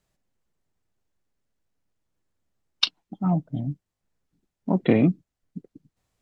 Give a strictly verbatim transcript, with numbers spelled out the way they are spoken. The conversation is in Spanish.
Ah, ok. Ok.